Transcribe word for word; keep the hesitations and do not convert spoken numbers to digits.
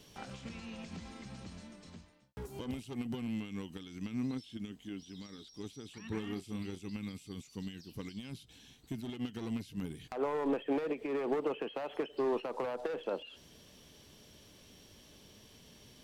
Πάμε στον επόμενο καλεσμένο μας, είναι ο κύριος Τζιμάρας Κώστας, ο πρόεδρος των εργαζομένων στο νοσοκομείο Κεφαλονιάς, και του λέμε καλό μεσημέρι. Καλό μεσημέρι κύριε Βούτο, σε εσάς και στους ακροατές σας.